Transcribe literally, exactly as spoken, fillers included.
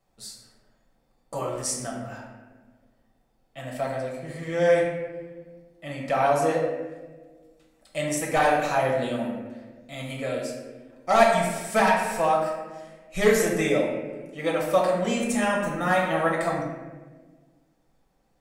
Call this number. And the fat guy's like, hey, and he dials it, and it's the guy that hired Leon. And he goes, alright, you fat fuck, here's the deal. You're gonna fucking leave town tonight, and we're gonna come